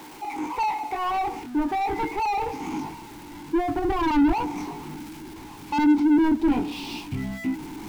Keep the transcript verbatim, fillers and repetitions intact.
Step guys, you're going to place your bananas onto your dish.